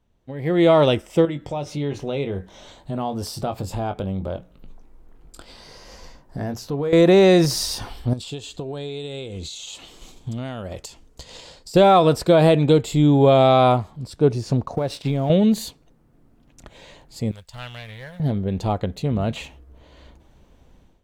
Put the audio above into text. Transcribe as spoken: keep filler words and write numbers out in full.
We're, here we are like thirty plus years later and all this stuff is happening, but that's the way it is. That's just the way it is. All right. So let's go ahead and go to uh, let's go to some questions. Seeing the time right here. I haven't been talking too much.